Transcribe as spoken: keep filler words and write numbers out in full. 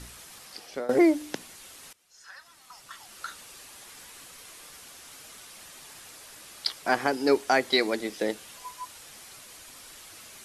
Sorry? I had no idea what you said.